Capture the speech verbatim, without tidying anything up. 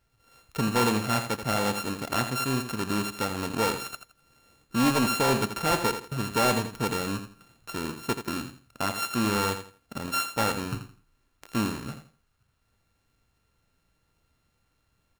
converting half the palace into offices to reduce government waste. He even sold the carpet his dad had put in to fit the austere and Spartan theme.